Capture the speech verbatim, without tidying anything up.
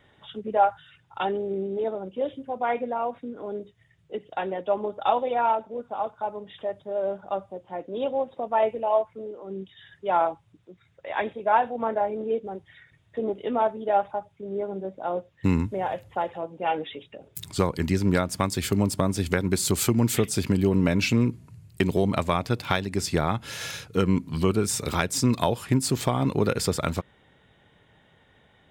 schon wieder an mehreren Kirchen vorbeigelaufen und ist an der Domus Aurea, große Ausgrabungsstätte aus der Zeit Neros, vorbeigelaufen. Und ja, ist eigentlich egal, wo man da hingeht, man findet immer wieder Faszinierendes aus hm. mehr als zweitausend Jahren Geschichte. So, in diesem Jahr zwanzig fünfundzwanzig werden bis zu fünfundvierzig Millionen Menschen in Rom erwartet, heiliges Jahr. Ähm, würde es reizen, auch hinzufahren, oder ist das einfach